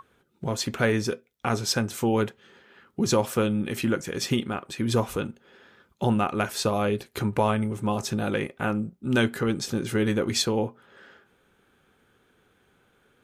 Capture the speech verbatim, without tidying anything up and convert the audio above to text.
whilst he plays as a centre-forward, was often, if you looked at his heat maps, he was often on that left side, combining with Martinelli. And no coincidence, really, that we saw